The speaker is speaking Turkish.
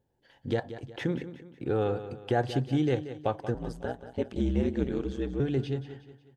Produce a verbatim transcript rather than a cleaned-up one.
Ger- tüm e, gerçekliğiyle baktığımızda hep iyileri görüyoruz ve böylece